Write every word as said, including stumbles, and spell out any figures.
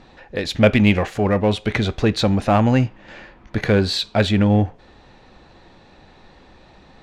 It's maybe nearer four hours because I played some with Amelie, because as you know,